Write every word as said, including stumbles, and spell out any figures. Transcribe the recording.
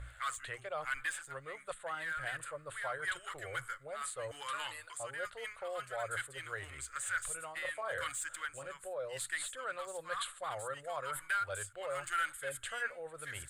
Take it up, remove the frying pan from the fire to cool. When soaked, turn in a little cold water for the gravy. Put it on the fire. When it boils, stir in a little mixed flour and water, let it boil, then turn it over the meat.